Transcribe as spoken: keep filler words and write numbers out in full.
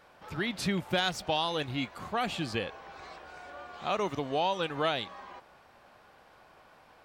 three two fastball, and he crushes it out over the wall and right.